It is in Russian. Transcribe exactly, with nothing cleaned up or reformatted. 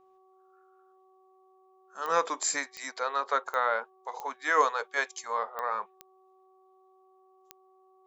Она тут сидит, она такая, похудела на пять килограмм.